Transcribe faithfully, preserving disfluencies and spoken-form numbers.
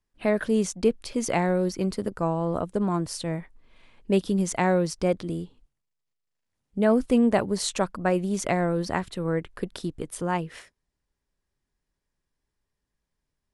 Heracles dipped his arrows into the gall of the monster, making his arrows deadly. No thing that was struck by these arrows afterward could keep its life.